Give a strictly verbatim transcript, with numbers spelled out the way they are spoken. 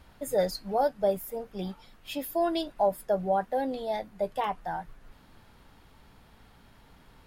Pieces work by simply siphoning off the water near the cathode.